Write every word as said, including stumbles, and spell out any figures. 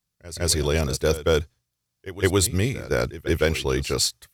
as he lay on his deathbed, it was me that eventually just